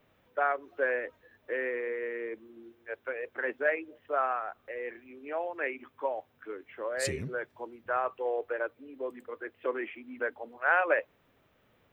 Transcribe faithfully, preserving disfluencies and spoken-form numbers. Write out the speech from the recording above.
tante eh, presenza e riunione il C O C, cioè sì. il Comitato Operativo di Protezione Civile Comunale,